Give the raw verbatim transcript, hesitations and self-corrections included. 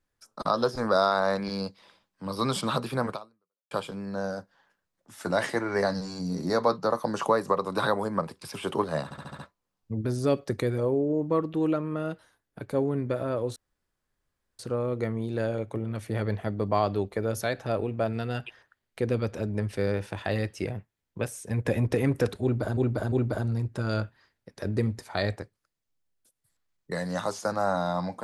آه، لازم يبقى يعني. ما اظنش ان حد فينا متعلم عشان آه، في الاخر يعني يقبض رقم مش كويس برضه. دي حاجه مهمه ما تكتسبش تقولها يعني. بالظبط كده. وبرضو لما اكون بقى أسرة جميلة كلنا فيها بنحب بعض وكده، ساعتها اقول بقى ان انا كده بتقدم في في حياتي يعني. بس انت انت امتى تقول بقى قول بقى قول بقى ان انت اتقدمت في حياتك؟ يعني حاسس انا ممكن